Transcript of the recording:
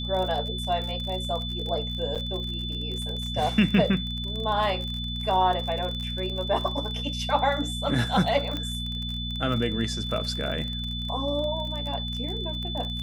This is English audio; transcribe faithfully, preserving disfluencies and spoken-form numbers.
grown up, and so I make myself eat, like, the, the Wheaties and stuff, but my god, if I don't dream about Lucky Charms sometimes. I'm a big Reese's Puffs guy. Oh my god, do you remember that